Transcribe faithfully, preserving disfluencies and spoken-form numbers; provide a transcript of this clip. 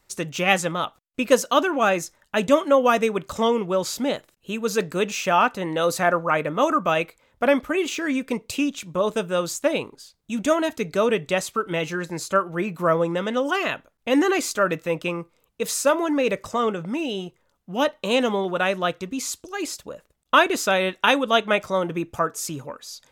to jazz him up. Because otherwise, I don't know why they would clone Will Smith. He was a good shot and knows how to ride a motorbike, but I'm pretty sure you can teach both of those things. You don't have to go to desperate measures and start regrowing them in a lab. And then I started thinking, if someone made a clone of me, what animal would I like to be spliced with? I decided I would like my clone to be part seahorse,